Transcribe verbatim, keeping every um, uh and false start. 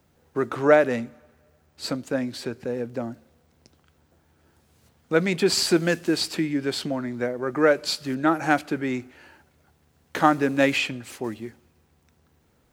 regretting some things that they have done. Let me just submit this to you this morning, that regrets do not have to be condemnation for you.